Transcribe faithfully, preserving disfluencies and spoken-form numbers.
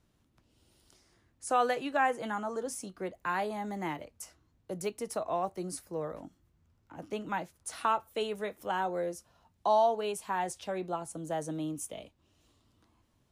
So I'll let you guys in on a little secret. I am an addict, addicted to all things floral. I think my top favorite flowers always has cherry blossoms as a mainstay.